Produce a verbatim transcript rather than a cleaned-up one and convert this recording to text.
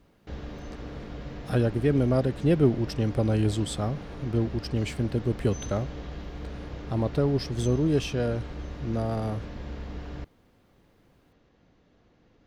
A jak wiemy, Marek nie był uczniem Pana Jezusa, był uczniem świętego Piotra, a Mateusz wzoruje się na